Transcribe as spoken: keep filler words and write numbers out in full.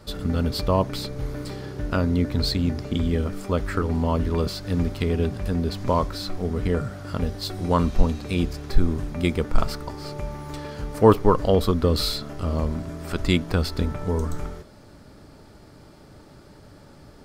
and then it stops. And you can see the uh, flexural modulus indicated in this box over here, and it's one point eight two gigapascals. Forceboard also does um, fatigue testing or